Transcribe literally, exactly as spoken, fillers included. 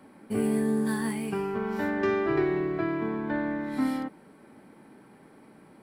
in life.